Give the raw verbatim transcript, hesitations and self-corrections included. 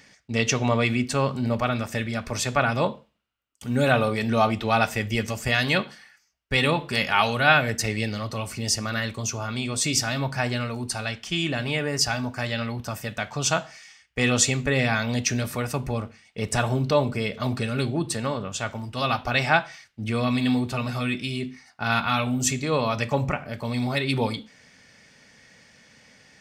De hecho, como habéis visto, no paran de hacer vías por separado. No era lo, lo habitual hace diez doce años, pero que ahora estáis viendo, ¿no? Todos los fines de semana él con sus amigos. Sí, sabemos que a ella no le gusta la esquí, la nieve, sabemos que a ella no le gustan ciertas cosas, pero siempre han hecho un esfuerzo por estar juntos, aunque, aunque no les guste, ¿no? O sea, como todas las parejas, yo a mí no me gusta a lo mejor ir a, a algún sitio de compra con mi mujer y voy.